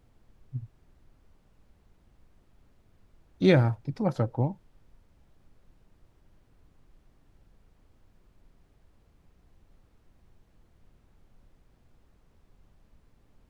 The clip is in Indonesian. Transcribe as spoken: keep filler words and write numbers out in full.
Iya, itu Mas aku.